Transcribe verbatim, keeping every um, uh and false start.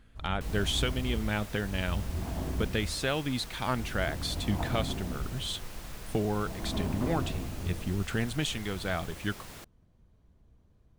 Uh, there's so many of them out there now, but they sell these contracts to customers for extended warranty. If your transmission goes out, if your